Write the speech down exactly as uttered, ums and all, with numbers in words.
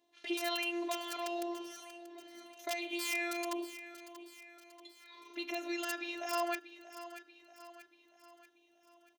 peeling bottles for you, because we love you.